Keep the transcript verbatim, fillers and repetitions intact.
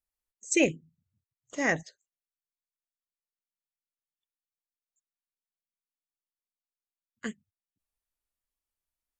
Sì, certo. Eh,